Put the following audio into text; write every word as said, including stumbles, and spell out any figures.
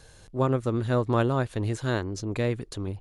One of them held my life in his hands and gave it to me.